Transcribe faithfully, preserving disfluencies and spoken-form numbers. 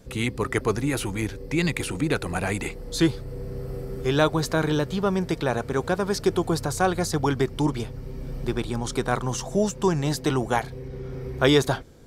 Aquí, porque podría subir. Tiene que subir a tomar aire. Sí. El agua está relativamente clara, pero cada vez que toco estas algas se vuelve turbia. Deberíamos quedarnos justo en este lugar. Ahí está.